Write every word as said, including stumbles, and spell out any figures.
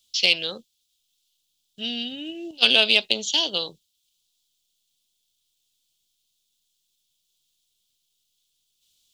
Sí, ¿no? Mm, no lo había pensado.